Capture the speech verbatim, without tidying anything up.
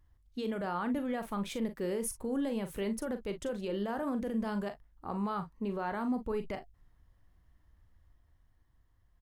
என்னோட ஆண்டு விழா ஃபங்க்ஷனுக்கு ஸ்கூல்ல என் ஃப்ரெண்ட்ஸோட பெற்றோர் எல்லாரும் வந்திருந்தாங்க. அம்மா, நீ வராம போயிட்ட.